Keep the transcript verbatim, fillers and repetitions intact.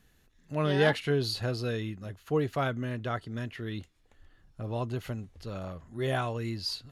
one of yeah. the extras has a like forty-five minute documentary of all different uh, realities